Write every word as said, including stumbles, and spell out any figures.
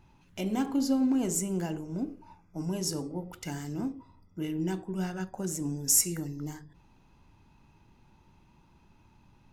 Ennaku z'omwezi nga lumu omwezi ogwokutaano lwe lunaku lw'abakozi mu nsi yonna.